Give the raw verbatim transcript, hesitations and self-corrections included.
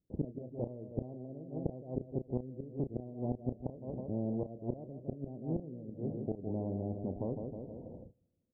I guess uh, John Lennon, South Rangers, Denali National Park, and Roger Robinson, Mountaineering Rangers for Denali National Park.